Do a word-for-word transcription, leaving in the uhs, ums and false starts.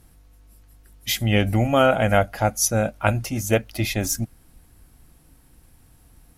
Schmier du mal einer Katze antiseptisches